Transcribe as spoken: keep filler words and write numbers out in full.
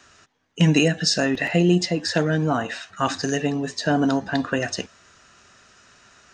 In the episode, Hayley takes her own life after living with terminal pancreatic.